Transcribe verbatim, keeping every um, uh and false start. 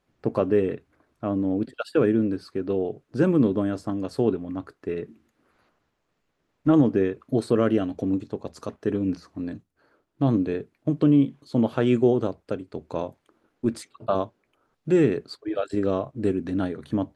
とかで、あの、打ち出してはいるんですけど、全部のうどん屋さんがそうでもなくて、なので、オーストラリアの小麦とか使ってるんですかね。なんで、本当にその配合だったりとか、打ち方で、そういう味が出る、出ないが決まっ